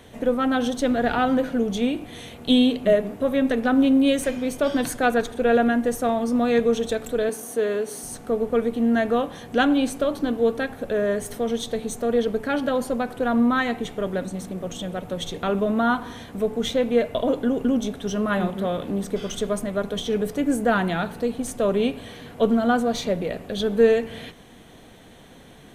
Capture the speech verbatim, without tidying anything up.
Inspirowana życiem realnych ludzi i e, powiem tak, dla mnie nie jest jakby istotne wskazać, które elementy są z mojego życia, które z, z kogokolwiek innego. Dla mnie istotne było tak e, stworzyć tę historię, żeby każda osoba, która ma jakiś problem z niskim poczuciem wartości albo ma wokół siebie o, lu, ludzi, którzy mają to niskie poczucie własnej wartości, żeby w tych zdaniach, w tej historii odnalazła siebie, żeby